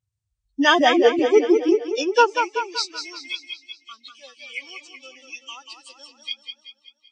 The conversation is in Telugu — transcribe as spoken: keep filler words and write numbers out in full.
నా రైలు టికెట్కి ఇంకా